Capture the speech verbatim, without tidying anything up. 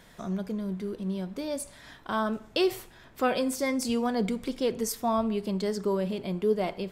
I'm not going to do any of this. Um, if, for instance, you want to duplicate this form, you can just go ahead and do that. If